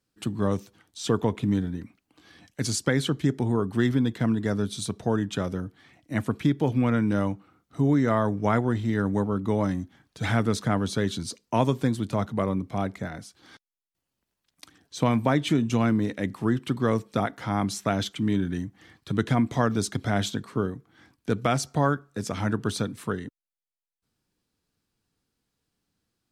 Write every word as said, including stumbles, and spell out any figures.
to Growth Circle community. It's a space for people who are grieving to come together to support each other, and for people who want to know who we are, why we're here, where we're going, to have those conversations, all the things we talk about on the podcast. So I invite you to join me at grief-to-growth.com slash community to become part of this compassionate crew. The best part, it's one hundred percent free.